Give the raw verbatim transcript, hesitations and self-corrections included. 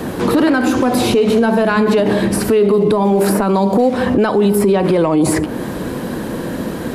który na przykład siedzi na werandzie swojego domu w Sanoku na ulicy Jagiellońskiej.